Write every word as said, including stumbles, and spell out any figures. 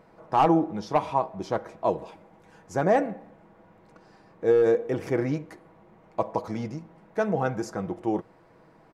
تعالوا نشرحها بشكل اوضح. زمان الخريج التقليدي كان مهندس، كان دكتور،